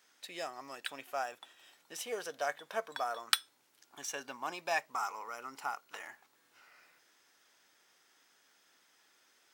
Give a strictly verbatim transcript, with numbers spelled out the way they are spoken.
too young. I'm only twenty-five. This here is a Doctor Pepper bottle. It says the money back bottle right on top there.